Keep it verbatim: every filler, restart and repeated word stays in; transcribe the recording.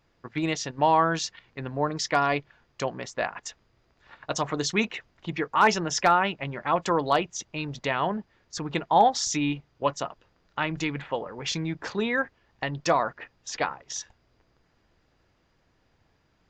for Venus and Mars in the morning sky. Don't miss that. That's all for this week. Keep your eyes on the sky and your outdoor lights aimed down so we can all see what's up. I'm David Fuller, wishing you clear and dark skies.